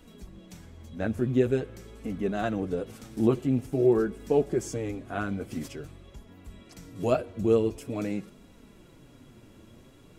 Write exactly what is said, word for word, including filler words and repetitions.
Then forgive it and get on with it, looking forward, focusing on the future. What will twenty